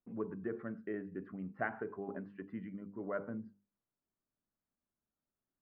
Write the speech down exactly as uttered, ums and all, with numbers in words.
what the difference is between tactical and strategic nuclear weapons?